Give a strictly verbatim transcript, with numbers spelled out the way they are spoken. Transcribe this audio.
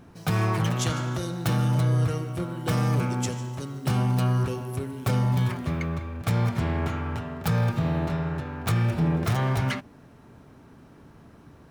Jumping out overload, jumping out overload.